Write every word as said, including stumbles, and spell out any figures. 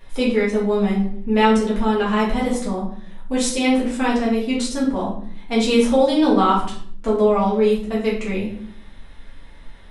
figure is a woman, mounted upon a high pedestal, which stands in front of a huge temple, and she is holding aloft the laurel wreath of victory.